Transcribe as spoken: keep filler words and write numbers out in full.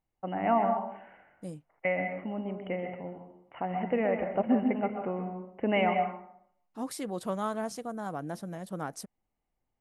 잖아요. 네. 네, 부모님께 더 잘 해드려야겠다는 생각도 드네요. 아, 혹시 뭐 전화를 하시거나 만나셨나요? 저는 아침